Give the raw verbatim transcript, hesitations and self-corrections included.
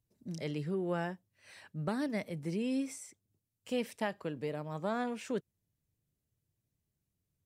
م. اللي هو بانا إدريس كيف تاكل برمضان وشو